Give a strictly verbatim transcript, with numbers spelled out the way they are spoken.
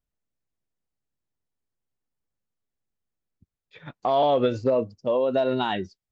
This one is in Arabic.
اه بالظبط، هو ده اللي انا عايزه.